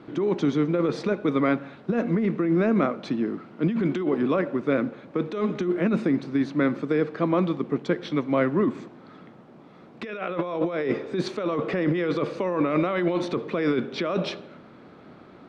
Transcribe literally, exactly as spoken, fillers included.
daughters who've never slept with a man, let me bring them out to you. And you can do what you like with them, but don't do anything to these men, for they have come under the protection of my roof. Get out of our way. This fellow came here as a foreigner, and now he wants to play the judge.